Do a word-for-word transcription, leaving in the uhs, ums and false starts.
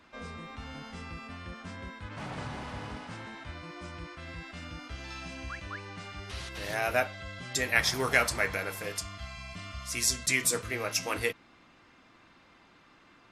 Yeah, that didn't actually work out to my benefit. These dudes are pretty much one hit.